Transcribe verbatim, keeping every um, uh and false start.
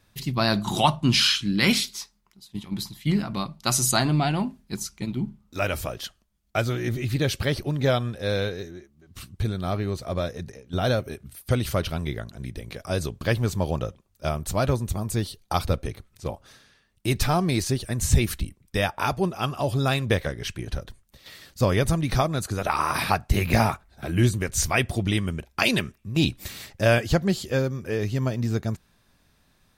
Die war ja grottenschlecht. Das finde ich auch ein bisschen viel, aber das ist seine Meinung. Jetzt kenn du. Leider falsch. Also ich widerspreche ungern äh, Pillenarius, aber äh, leider äh, völlig falsch rangegangen an die Denke. Also brechen wir es mal runter. Ähm, zwanzig zwanzig, achter Pick. So. Etatmäßig ein Safety, der ab und an auch Linebacker gespielt hat. So, jetzt haben die Cardinals gesagt, ah, Digga, da lösen wir zwei Probleme mit einem. Nee, äh, ich habe mich ähm, hier mal in diese ganze